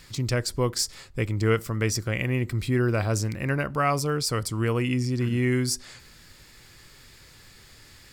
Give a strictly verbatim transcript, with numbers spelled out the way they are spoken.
teaching textbooks. They can do it from basically any computer that has an internet browser, so it's really easy to use.